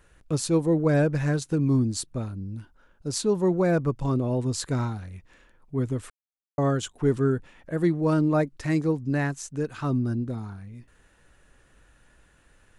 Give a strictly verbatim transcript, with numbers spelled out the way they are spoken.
A silver web has the moon spun, a silver web upon all the sky, where the stars quiver, every one like tangled gnats that hum and die.